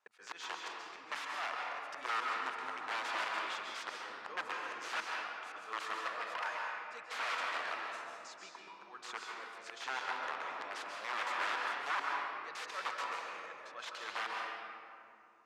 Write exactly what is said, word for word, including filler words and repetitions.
Physician can prescribe F D A-approved weight loss medications like Wegovy and Ozempic. For those who qualify, take charge of your health and speak with a board-certified physician or weight loss management. Get started today at plush care dot com.